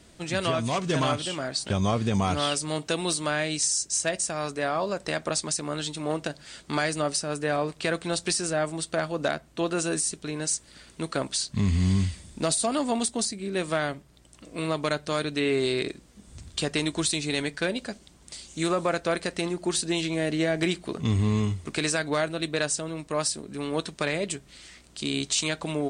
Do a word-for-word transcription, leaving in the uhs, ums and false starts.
No dia, dia nove de março. Dia nove de março, né? Dia nove de março. Nós montamos mais sete salas de aula. Até a próxima semana a gente monta mais nove salas de aula, que era o que nós precisávamos para rodar todas as disciplinas no campus. Uhum. Nós só não vamos conseguir levar um laboratório de, que atende o curso de engenharia mecânica e o laboratório que atende o curso de engenharia agrícola. Uhum. Porque eles aguardam a liberação de um, próximo, de um outro prédio que tinha como